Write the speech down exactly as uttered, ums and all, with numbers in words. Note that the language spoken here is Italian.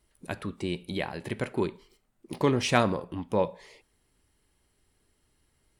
a tutti gli altri. Per cui conosciamo un po'